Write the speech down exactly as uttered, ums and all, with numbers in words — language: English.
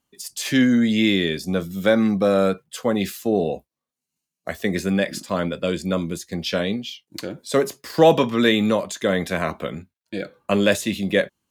it's two years, November twenty-four, I think is the next time that those numbers can change. Okay. So it's probably not going to happen yeah. unless he can get